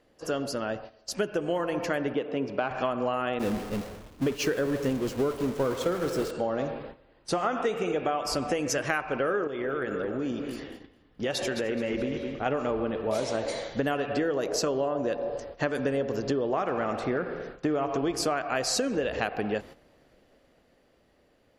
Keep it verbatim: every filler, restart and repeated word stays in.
systems, and I spent the morning trying to get things back online and, and make sure everything was working for our service this morning. So I'm thinking about some things that happened earlier in the week, yesterday maybe. I don't know when it was. I've been out at Deer Lake so long that haven't been able to do a lot around here throughout the week, so I, I assume that it happened yesterday.